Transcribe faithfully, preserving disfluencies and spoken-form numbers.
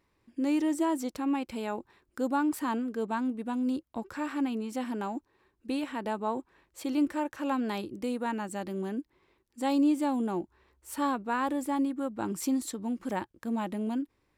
नैरोजा जिथाम मायथाइयाव गोबां सान गोबां बिबांनि अखा हानायनि जाहोनाव बे हादाबाव सिलिंखार खालामनाय दै बाना जादोंमोन, जायनि जाउनाव सा बा रोजानिबो बांसिन सुबुंफोरा गोमादोंमोन।